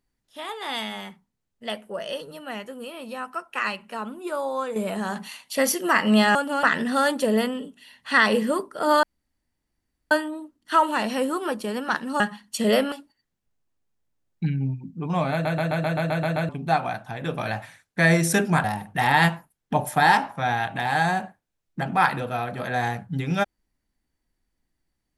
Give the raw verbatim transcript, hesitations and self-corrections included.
khá là lạc quẻ, nhưng mà tôi nghĩ là do có cài cắm vô để ờ, cho sức mạnh ờ, hơn thôi, mạnh hơn, trở nên hài hước hơn, không phải hài hước mà trở nên mạnh hơn, trở nên Ừ, đúng rồi đấy, đấy, đấy, đấy, đấy, đấy, đấy, đấy, đấy. Chúng ta gọi là thấy được gọi là cái sức mạnh đã, đã bộc phát và đã đánh bại được ờ, gọi là những